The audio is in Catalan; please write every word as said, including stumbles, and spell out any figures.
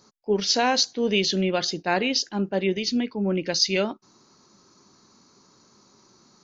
Cursà estudis universitaris en periodisme i comunicació.